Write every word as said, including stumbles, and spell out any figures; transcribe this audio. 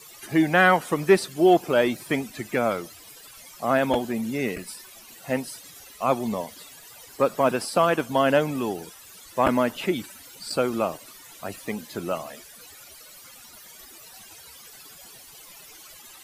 who now from this war play think to go. I am old in years, hence I will not, but by the side of mine own Lord, by my chief so loved, I think to lie.